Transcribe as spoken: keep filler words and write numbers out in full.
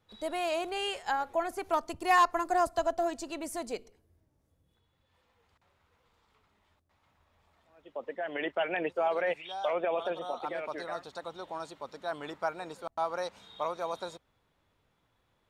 तेबे ए नहीं कौन सी प्रतिक्रिया आपनकर हस्तगत होइछि कि विश्वजीत प्रतिक्रिया मिली पारने निश्चित भाव में परवर्ती अवस्था से प्रतिक्रिया चेष्टा करथिलु कोनोसी प्रतिक्रिया मिली पारने निश्चित भाव में परवर्ती अवस्था